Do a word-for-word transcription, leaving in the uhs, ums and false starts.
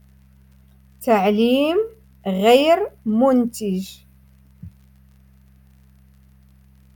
تعليم غير منتج.